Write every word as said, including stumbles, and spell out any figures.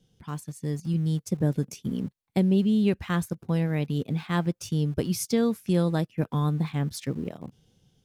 processes, you need to build a team. And maybe you're past the point already and have a team, but you still feel like you're on the hamster wheel.